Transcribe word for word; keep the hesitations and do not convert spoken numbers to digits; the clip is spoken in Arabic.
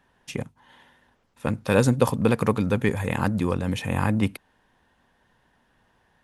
فانت لازم تاخد بالك الراجل ده بي- هيعدي ولا مش هيعدي.